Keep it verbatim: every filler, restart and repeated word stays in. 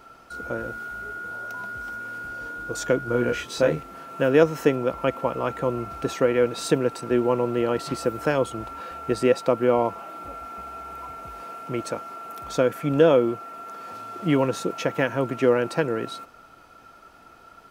uh, or scope mode I should say. Now the other thing that I quite like on this radio, and it's similar to the one on the I C seven thousand, is the S W R meter. So if you know you want to sort of check out how good your antenna is,